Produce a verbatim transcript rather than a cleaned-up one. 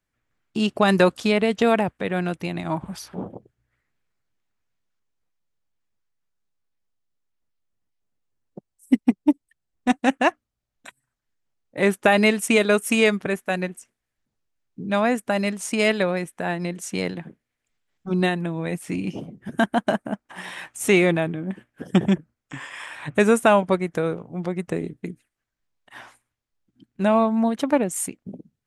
Y cuando quiere llora, pero no tiene ojos. Está en el cielo, siempre está en el cielo. No está en el cielo, está en el cielo. Una nube, sí. Sí, una nube. Eso está un poquito, un poquito difícil. No mucho, pero sí.